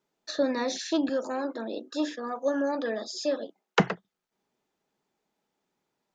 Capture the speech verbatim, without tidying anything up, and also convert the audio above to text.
Personnages figurant dans les différents romans de la série.